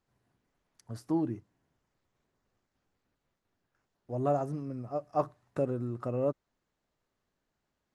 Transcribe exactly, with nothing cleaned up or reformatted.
اسطوري. والله العظيم من أ- اكتر القرارات.